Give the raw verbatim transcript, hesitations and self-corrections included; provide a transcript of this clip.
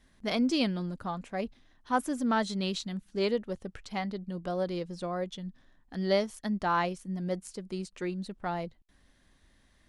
The Indian, on the contrary, has his imagination inflated with the pretended nobility of his origin, and lives and dies in the midst of these dreams of pride.